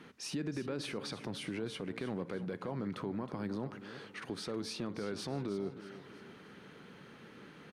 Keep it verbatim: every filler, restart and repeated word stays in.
S'il y a des débats sur certains sujets sur lesquels on ne va pas être d'accord, même toi ou moi par exemple, je trouve ça aussi intéressant de...